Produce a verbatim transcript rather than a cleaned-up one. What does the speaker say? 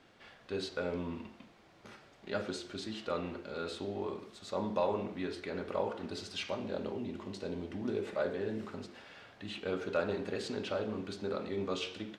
das ähm, ja, für, für sich dann äh, so zusammenbauen, wie es gerne braucht. Und das ist das Spannende an der Uni. Du kannst deine Module frei wählen, du kannst dich äh, für deine Interessen entscheiden und bist nicht an irgendwas strikt